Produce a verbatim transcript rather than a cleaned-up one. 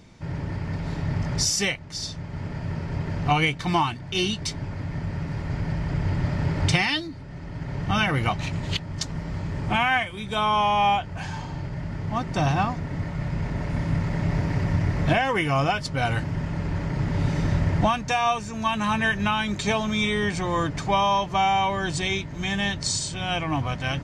six. Okay, come on. eight. ten? Oh, there we go. Alright, we got... What the hell? There we go, that's better. one thousand one hundred nine kilometers or twelve hours, eight minutes. I don't know about that.